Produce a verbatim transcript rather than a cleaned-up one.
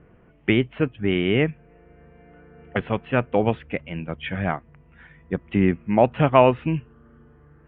B Z W, es hat sich ja da was geändert, schau her. Ich habe die Mod heraus,